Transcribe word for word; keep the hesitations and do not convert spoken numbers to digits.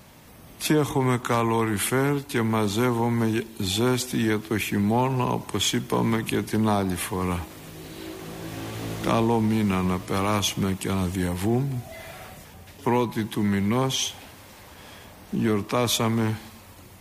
Και έχουμε καλοριφέρ και μαζεύομαι ζέστη για το χειμώνα, όπως είπαμε και την άλλη φορά. Καλό μήνα να περάσουμε και να διαβούμε. Πρώτη του μηνός γιορτάσαμε